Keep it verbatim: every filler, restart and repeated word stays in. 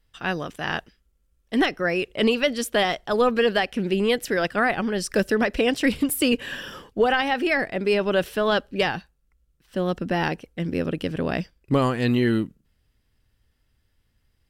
I love that. Isn't that great? And even just that, a little bit of that convenience where you're like, all right, I'm going to just go through my pantry and see what I have here and be able to fill up, yeah, fill up a bag and be able to give it away. Well, and you,